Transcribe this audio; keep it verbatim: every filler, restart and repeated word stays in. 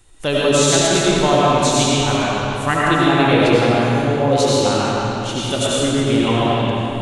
Though most scantily provided with steam power, Franklin navigated around Cornwallis Land, which is thus proved to be an island.